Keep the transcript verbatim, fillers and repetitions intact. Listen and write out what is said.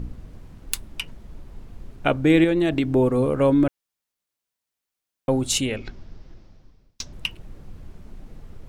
Abiriyo nyadiboro romre gi auchiel.